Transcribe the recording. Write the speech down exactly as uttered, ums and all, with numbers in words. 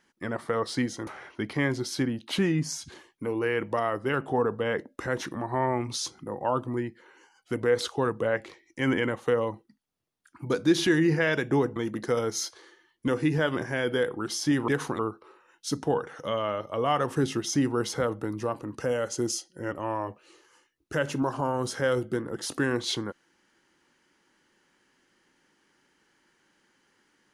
N F L season. The Kansas City Chiefs, you know, led by their quarterback, Patrick Mahomes, you know, arguably the best quarterback in the N F L. But this year he had to do it because, you know, he haven't had that receiver different support. Uh, a lot of his receivers have been dropping passes, and um, Patrick Mahomes has been experiencing